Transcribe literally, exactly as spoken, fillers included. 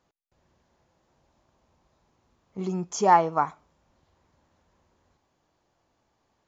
лентяево